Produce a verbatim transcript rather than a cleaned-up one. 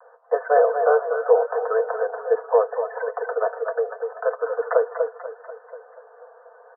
Israel first sought to implement this policy through diplomatic means, but was frustrated.